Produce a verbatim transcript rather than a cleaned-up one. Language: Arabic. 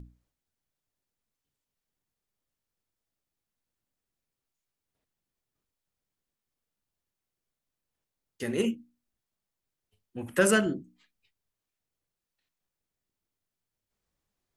كان ايه؟ مبتذل؟